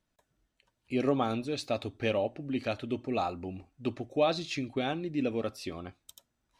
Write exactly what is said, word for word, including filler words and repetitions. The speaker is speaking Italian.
Il romanzo è stato però pubblicato dopo l'album, dopo quasi cinque anni di lavorazione.